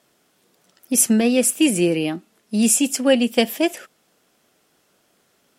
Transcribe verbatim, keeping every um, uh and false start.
Isemma-yas Tiziri, yis-i yettwali tafat.